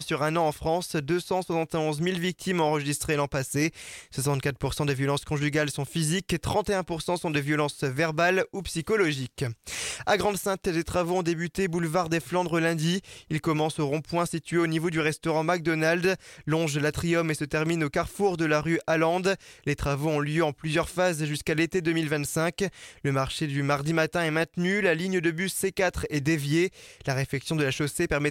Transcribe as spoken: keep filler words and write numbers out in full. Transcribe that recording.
Sur un an en France, deux cent soixante et onze mille victimes enregistrées l'an passé. soixante-quatre pour cent des violences conjugales sont physiques et trente et un pour cent sont des violences verbales ou psychologiques. À Grande-Synthe, des travaux ont débuté boulevard des Flandres lundi. Ils commencent au rond-point situé au niveau du restaurant McDonald's, longent l'Atrium et se terminent au carrefour de la rue Allende. Les travaux ont lieu en plusieurs phases jusqu'à l'été deux mille vingt-cinq. Le marché du mardi matin est maintenu, la ligne de bus C quatre est déviée. La réfection de la chaussée permet